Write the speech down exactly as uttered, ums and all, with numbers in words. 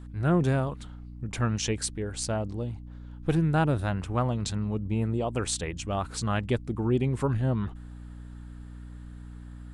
"No doubt," returned Shakespeare sadly. "But in that event, Wellington would be in the other stage box, and I'd get the greeting from him."